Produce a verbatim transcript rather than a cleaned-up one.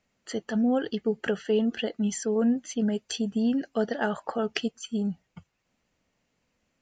Paracetamol, Ibuprofen, Prednison, Cimetidin oder auch Colchicin.